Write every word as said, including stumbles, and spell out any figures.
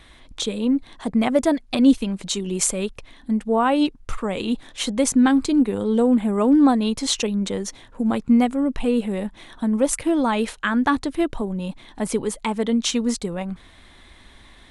Jane had never done anything for Julie's sake, and why, pray, should this mountain girl loan her own money to strangers who might never repay her, and risk her life and that of her pony, as it was evident she was doing?